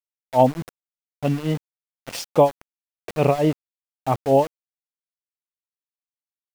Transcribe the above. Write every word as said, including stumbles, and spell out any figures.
Ond hynny esgob cyrraedd a bod